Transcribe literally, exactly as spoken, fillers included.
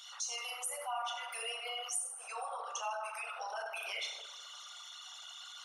Çevremize karşı görevlerinizin yoğun olacağı bir gün olabilir.